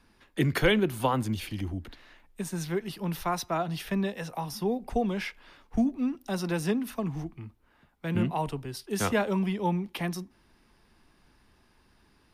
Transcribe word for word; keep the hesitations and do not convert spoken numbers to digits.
In Köln wird wahnsinnig viel gehupt. Es ist wirklich unfassbar und ich finde es auch so komisch. Hupen, also der Sinn von Hupen, wenn du hm. im Auto bist, ist ja, ja irgendwie um, kennst du